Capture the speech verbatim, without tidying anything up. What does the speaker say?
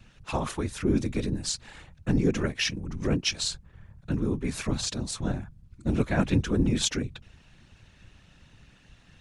halfway through the giddiness, and your direction would wrench us, and we would be thrust elsewhere, and look out into a new street.